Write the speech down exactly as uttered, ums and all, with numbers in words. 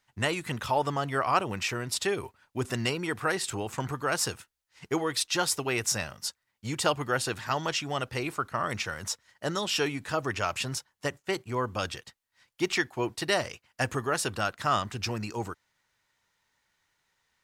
Now you can call them on your auto insurance too with the Name Your Price tool from Progressive. It works just the way it sounds. You tell Progressive how much you want to pay for car insurance, and they'll show you coverage options that fit your budget. Get your quote today at Progressive dot com to join the over...